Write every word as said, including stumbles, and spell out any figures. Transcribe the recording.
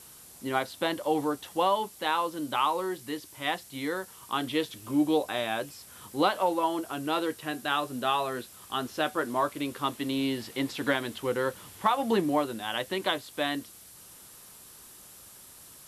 You know, I've spent over twelve thousand dollars this past year on just Google ads, let alone another ten thousand dollars on separate marketing companies, Instagram and Twitter. Probably more than that. I think I've spent